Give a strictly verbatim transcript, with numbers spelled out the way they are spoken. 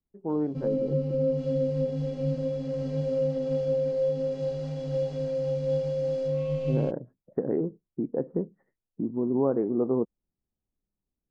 কোনোদিন খাইনি। হ্যাঁ, যাই হোক, ঠিক আছে। কি বলবো আর, এগুলো তো